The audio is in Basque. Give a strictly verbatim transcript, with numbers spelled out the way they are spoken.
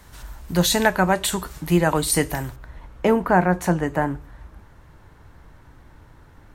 Dozenaka batzuk dira goizetan, ehunka arratsaldetan.